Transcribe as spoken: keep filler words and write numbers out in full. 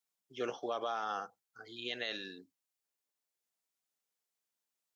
yo lo jugaba ahí en el